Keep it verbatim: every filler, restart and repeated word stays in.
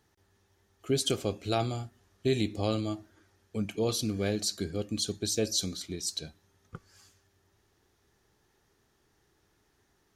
Christopher Plummer, Lilli Palmer und Orson Welles gehörten zur Besetzungsliste.